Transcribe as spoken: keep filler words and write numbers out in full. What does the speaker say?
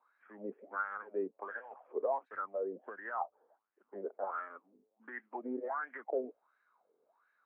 finissima dei playoff, no? Per andare in Serie A. Eh, devo dire anche con